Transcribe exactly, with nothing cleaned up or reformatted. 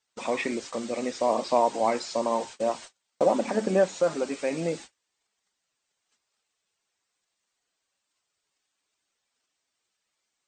الحواوشي الاسكندراني صع- صعب وعايز صنعة وبتاع. فبعمل الحاجات اللي هي السهلة دي، فاهمني؟